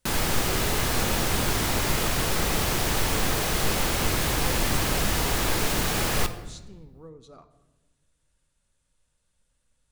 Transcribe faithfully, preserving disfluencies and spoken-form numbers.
Steam rose up.